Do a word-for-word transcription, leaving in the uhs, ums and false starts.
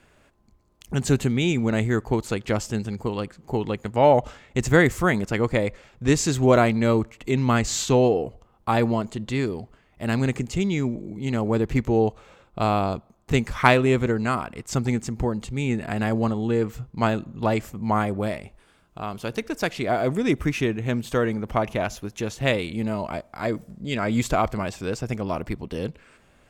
And so to me, when I hear quotes like Justin's and quote like quote like Naval, it's very freeing. It's like, okay, this is what I know in my soul I want to do, and I'm going to continue, you know, whether people uh, think highly of it or not. It's something that's important to me, and I want to live my life my way. Um, so I think that's actually, I really appreciated him starting the podcast with just, hey, you know, I, I, you know, I used to optimize for this. I think a lot of people did.